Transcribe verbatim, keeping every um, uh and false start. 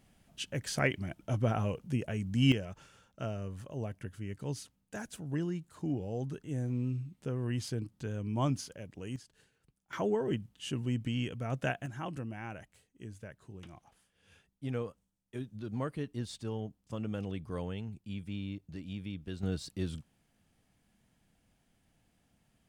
excitement about the idea of electric vehicles. That's really cooled in the recent uh, months, at least. How worried should we be about that, and how dramatic is that cooling off? You know, it, the market is still fundamentally growing. E V, the E V business is